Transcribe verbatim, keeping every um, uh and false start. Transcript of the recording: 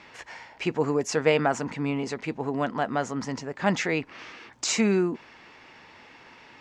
people who would survey Muslim communities or people who wouldn't let Muslims into the country, to